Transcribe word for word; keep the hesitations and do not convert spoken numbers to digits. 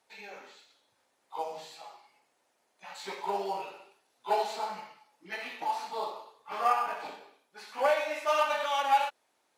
tears. Go, son. That's your goal. Go, son. Make it possible. Grab it. This crazy son of a God has